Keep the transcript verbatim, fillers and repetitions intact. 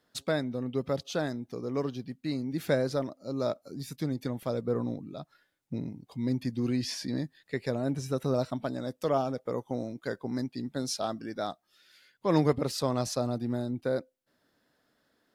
spendono il due per cento del loro G D P in difesa, la, gli Stati Uniti non farebbero nulla. Mm, commenti durissimi, che chiaramente si tratta della campagna elettorale, però comunque commenti impensabili da qualunque persona sana di mente.